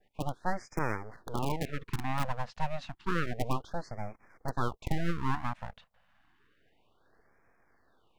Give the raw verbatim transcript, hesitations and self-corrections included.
For the first time, man had command of a steady supply of electricity without toil or effort.